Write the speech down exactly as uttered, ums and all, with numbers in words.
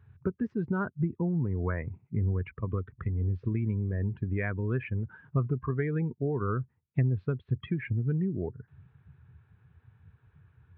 But this is not the only way in which public opinion is leading men to the abolition of the prevailing order and the substitution of a new order.